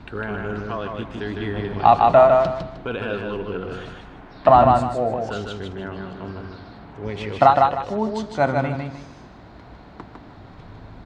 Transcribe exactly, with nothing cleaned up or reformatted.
Around, it'll probably peek through here anyway. Up, but it has a little bit of transport sunscreen there on the windshield. Transport करने